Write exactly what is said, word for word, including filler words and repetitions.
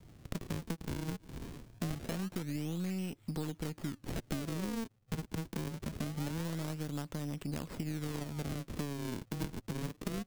Tento v júni boli predtým prepíry, zmenilo názor, má to aj nejaký ďalší vývoj,